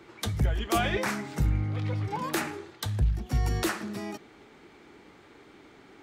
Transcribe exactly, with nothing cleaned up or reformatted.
Ska iba iść?